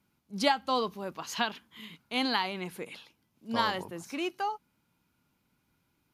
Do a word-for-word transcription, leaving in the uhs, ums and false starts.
ya todo puede pasar en la N F L. Todo Nada está escrito.